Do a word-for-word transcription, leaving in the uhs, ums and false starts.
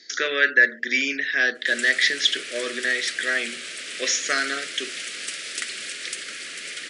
discovered that Green had connections to organized crime, Ossanna took